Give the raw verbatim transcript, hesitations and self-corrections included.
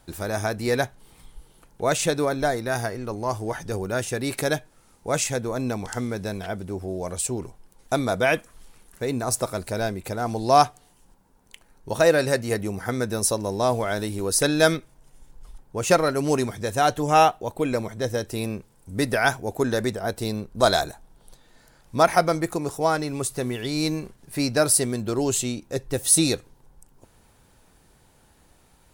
فلا هادي له، وأشهد أن لا إله إلا الله وحده لا شريك له، وأشهد أن محمدا عبده ورسوله. أما بعد، فإن أصدق الكلام كلام الله، وخير الهدي هدي محمد صلى الله عليه وسلم، وشر الأمور محدثاتها، وكل محدثة بدعة، وكل بدعة ضلالة. مرحبا بكم إخواني المستمعين في درس من دروس التفسير.